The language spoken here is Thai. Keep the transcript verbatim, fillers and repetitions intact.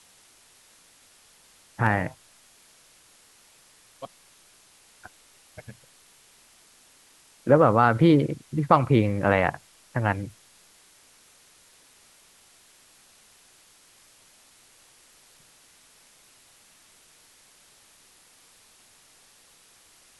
ใช่แล้วแบบว่าพี่พี่ฟังเพลงอะไรอะทั้งนั้น